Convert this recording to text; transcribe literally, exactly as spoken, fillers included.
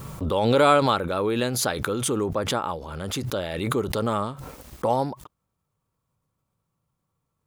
दोंगराळ मार्गावयल्यान सायकल चलोवपाच्या आव्हानाची तयारी करतना टॉम